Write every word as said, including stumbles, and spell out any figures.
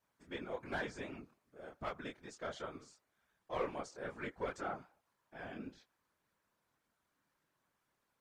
We've been organizing uh, public discussions almost every quarter, and